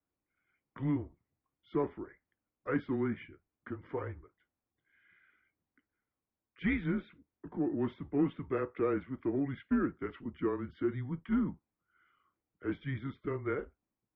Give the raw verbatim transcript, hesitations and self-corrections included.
gloom, suffering, isolation, confinement. Jesus was supposed to baptize with the Holy Spirit. That's what John had said he would do. Has Jesus done that?